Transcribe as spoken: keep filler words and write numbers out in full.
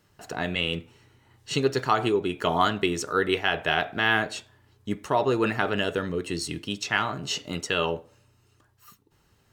I mean, Shingo Takagi will be gone, but he's already had that match. You probably wouldn't have another Mochizuki challenge until